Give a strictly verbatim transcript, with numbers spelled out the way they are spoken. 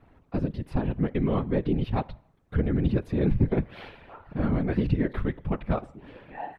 Also die Zeit hat man immer. Wer die nicht hat, könnt ihr mir nicht erzählen. Ein richtiger Quick-Podcast.